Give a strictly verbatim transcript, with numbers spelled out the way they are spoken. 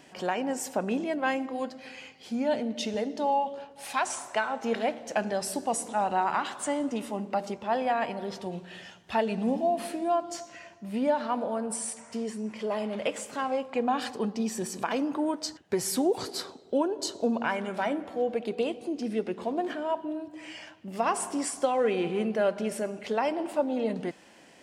Kleines Familienweingut hier im Cilento, fast gar direkt an der Superstrada achtzehn, die von Battipaglia in Richtung Palinuro führt. Wir haben uns diesen kleinen Extraweg gemacht und dieses Weingut besucht und um eine Weinprobe gebeten, die wir bekommen haben. Was die Story hinter diesem kleinen Familienbetrieb